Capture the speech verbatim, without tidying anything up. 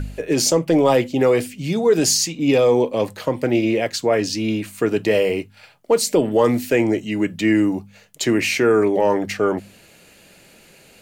is something like, you know, if you were the C E O of company X Y Z for the day, what's the one thing that you would do to assure long-term